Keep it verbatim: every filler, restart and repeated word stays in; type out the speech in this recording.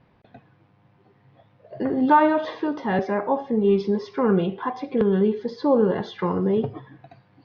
Lyot filters are often used in astronomy, particularly for solar astronomy.